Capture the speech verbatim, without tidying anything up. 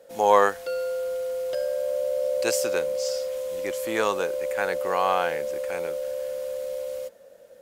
more dissidence. You could feel that it kind of grinds, it kind of